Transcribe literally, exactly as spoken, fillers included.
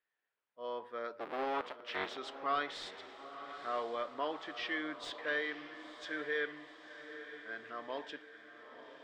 of uh, the Lord Jesus Christ, how uh, multitudes came to him, and how multitudes